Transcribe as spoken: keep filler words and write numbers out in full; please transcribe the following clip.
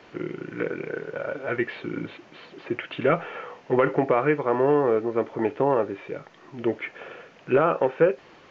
euh, avec ce, cet outil-là, on va le comparer vraiment euh, dans un premier temps à un V C A. Donc là, en fait,